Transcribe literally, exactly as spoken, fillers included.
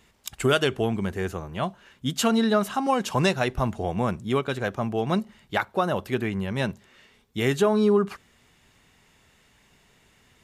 줘야 될 보험금에 대해서는요. 이천일 년 삼월 전에 가입한 보험은 이월까지 가입한 보험은 약관에 어떻게 되어 있냐면 예정이율